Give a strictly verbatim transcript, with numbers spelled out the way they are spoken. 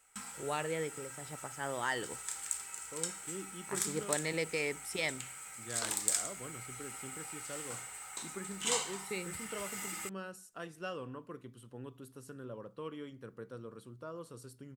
guardia de que les haya pasado algo. Ok, y por Así ejemplo, que ponele que cien. Ya, ya, bueno, siempre, siempre sí es algo. Y por ejemplo, es, sí. es un trabajo un poquito más aislado, ¿no? Porque pues supongo tú estás en el laboratorio, interpretas los resultados, haces tu